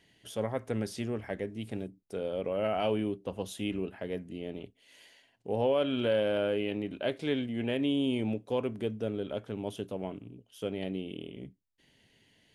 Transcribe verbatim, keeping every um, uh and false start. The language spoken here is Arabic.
بصراحة التماثيل والحاجات دي كانت آه، رائعة قوي، والتفاصيل والحاجات دي يعني. وهو ال آه، يعني الأكل اليوناني مقارب جدا للأكل المصري طبعا، خصوصا يعني